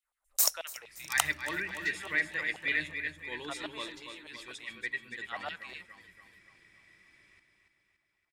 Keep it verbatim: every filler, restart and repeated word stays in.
పక్కన పడేసి I have already described the appearance of the colossal bulge which was embedded in the ground.